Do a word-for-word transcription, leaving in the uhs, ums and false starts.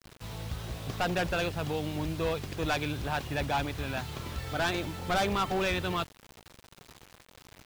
Standard talaga sa buong mundo. Ito lagi lahat ginagamit nila. Maraming, maraming mga kulay nito mga